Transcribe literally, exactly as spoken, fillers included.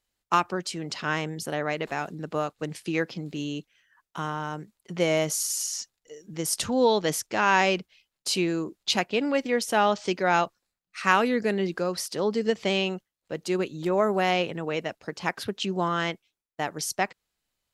opportune times that I write about in the book, when fear can be um, this, this tool, this guide to check in with yourself, figure out how you're going to go still do the thing, but do it your way, in a way that protects what you want, that respects